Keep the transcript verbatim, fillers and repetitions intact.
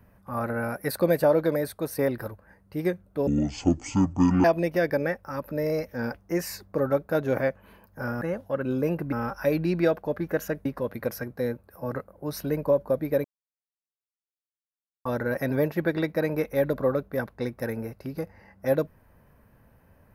और इसको मैं चाह रहा हूँ कि मैं इसको सेल करूँ, ठीक है। तो सबसे पहले आपने क्या करना है, आपने इस प्रोडक्ट का जो है और लिंक भी, आईडी भी आप कॉपी कर सकते कॉपी कर सकते हैं और उस लिंक को आप कॉपी करेंगे और इन्वेंट्री पे क्लिक करेंगे, ऐड प्रोडक्ट पे आप क्लिक करेंगे, ठीक है। ऐड